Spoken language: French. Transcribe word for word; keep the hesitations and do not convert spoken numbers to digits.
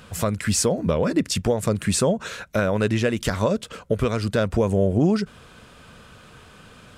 en fin de cuisson. Bah ouais, des petits pois en fin de cuisson. Euh, on a déjà les carottes. On peut rajouter un poivron rouge.